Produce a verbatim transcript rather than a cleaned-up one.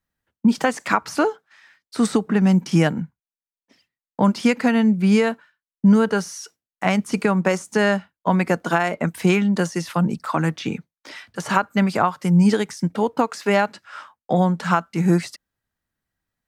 nicht als Kapsel, zu supplementieren. Und hier können wir nur das einzige und beste Omega drei empfehlen, das ist von Ecology. Das hat nämlich auch den niedrigsten Totox-Wert und hat die höchste